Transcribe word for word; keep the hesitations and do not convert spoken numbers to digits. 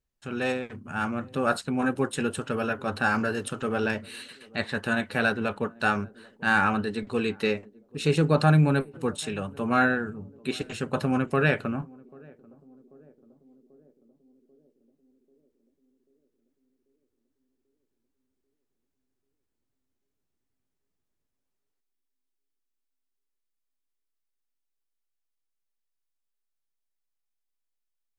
আসলে আমার তো আজকে মনে পড়ছিল ছোটবেলার কথা, আমরা যে ছোটবেলায় একসাথে অনেক খেলাধুলা করতাম, আহ, আমাদের যে গলিতে। তো সেই সব কথা অনেক মনে পড়ছিল। তোমার কি সেসব কথা মনে পড়ে এখনো?